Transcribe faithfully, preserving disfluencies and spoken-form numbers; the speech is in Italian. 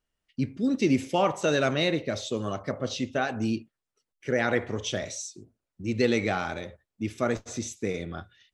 I punti di forza dell'America sono la capacità di creare processi, di delegare, di fare sistema,